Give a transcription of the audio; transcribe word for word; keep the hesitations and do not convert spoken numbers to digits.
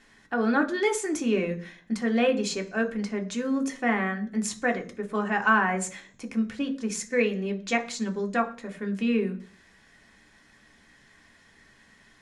I will not listen to you." And her ladyship opened her jewelled fan and spread it before her eyes to completely screen the objectionable doctor from view.